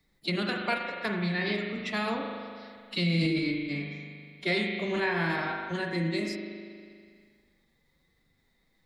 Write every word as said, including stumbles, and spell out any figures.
Y en otras partes también había escuchado que, que hay como una, una tendencia